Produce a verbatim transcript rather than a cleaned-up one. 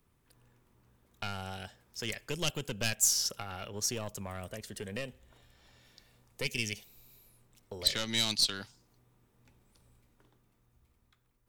Uh, so yeah, good luck with the bets. Uh, we'll see you all tomorrow. Thanks for tuning in. Take it easy. Later. Show me on, sir.